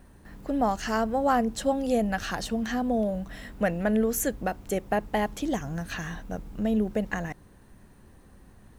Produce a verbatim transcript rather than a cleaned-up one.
คุณหมอคะเมื่อวานช่วงเย็นนะคะช่วงห้าโมงเหมือนมันรู้สึกแบบเจ็บแป๊บๆที่หลังอะค่ะแบบไม่รู้เป็นอะไร